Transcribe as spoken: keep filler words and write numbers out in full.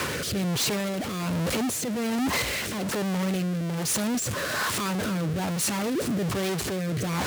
You can share it on Instagram at Good Morning Mimosas, on our website, the brave bear dot